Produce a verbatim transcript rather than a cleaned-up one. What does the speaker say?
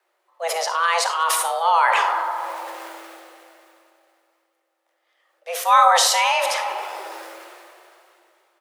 with his eyes off the Lord. Before we're saved,